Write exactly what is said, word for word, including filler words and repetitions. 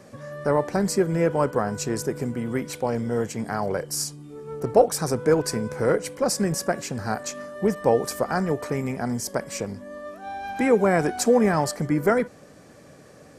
There are plenty of nearby branches that can be reached by emerging owlets. The box has a built-in perch plus an inspection hatch with bolts for annual cleaning and inspection. Be aware that tawny owls can be very